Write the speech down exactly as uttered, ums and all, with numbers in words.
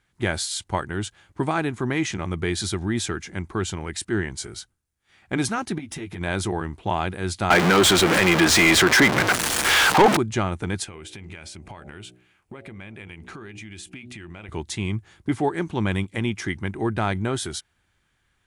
Guests, partners, provide information on the basis of research and personal experiences, and is not to be taken as or implied as diagnosis of any disease or treatment. Hope with Jonathan, its host, and guests and partners recommend and encourage you to speak to your medical team before implementing any treatment or diagnosis.